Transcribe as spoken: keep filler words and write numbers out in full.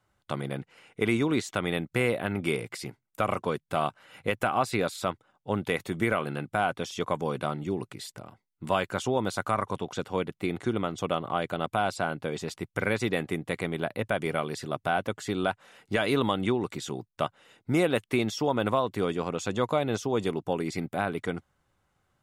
muuttaminen, eli julistaminen P N G:ksi, tarkoittaa, että asiassa on tehty virallinen päätös, joka voidaan julkistaa. Vaikka Suomessa karkotukset hoidettiin kylmän sodan aikana pääsääntöisesti presidentin tekemillä epävirallisilla päätöksillä ja ilman julkisuutta, miellettiin Suomen valtiojohdossa jokainen suojelupoliisin päällikön